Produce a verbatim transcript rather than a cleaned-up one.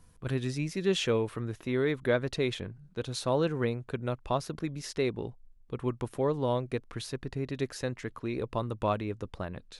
But it is easy to show from the theory of gravitation that a solid ring could not possibly be stable, but would before long get precipitated eccentrically upon the body of the planet.